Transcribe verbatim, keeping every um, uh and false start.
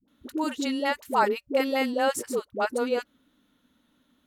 नागपूर जिल्ल्यांत फारीक केल्लें लस सोदपाचो यत्न